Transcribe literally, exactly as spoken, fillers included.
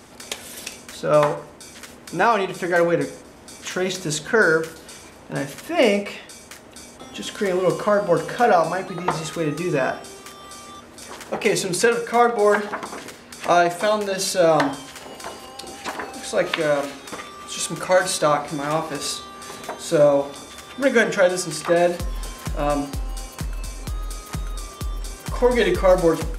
So now I need to figure out a way to trace this curve, and I think just create a little cardboard cutout might be the easiest way to do that. Okay, so instead of cardboard, I found this, um, looks like uh, it's just some cardstock in my office. So I'm going to go ahead and try this instead. Um, corrugated cardboard is